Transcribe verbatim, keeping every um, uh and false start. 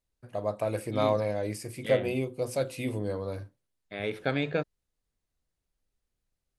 Pra batalha final, Isso. né? Aí você fica É, meio cansativo mesmo, né? é, aí fica meio